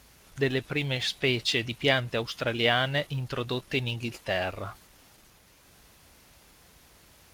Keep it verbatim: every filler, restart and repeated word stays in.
Delle prime specie di piante australiane introdotte in Inghilterra.